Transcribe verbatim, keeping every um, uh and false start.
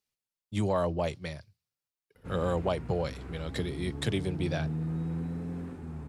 you are a white man or a white boy. You know, could it could even be that.